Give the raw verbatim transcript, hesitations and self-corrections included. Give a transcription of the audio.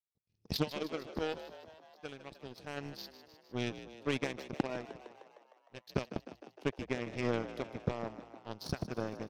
It's not over, of course. Still in Russell's hands with three games to play. Next up, tricky game here at Jockey Farm on Saturday against